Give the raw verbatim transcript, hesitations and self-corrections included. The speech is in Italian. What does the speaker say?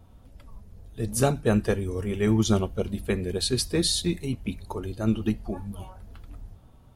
Le zampe anteriori le usano per difendere se stessi e i piccoli dando dei pugni.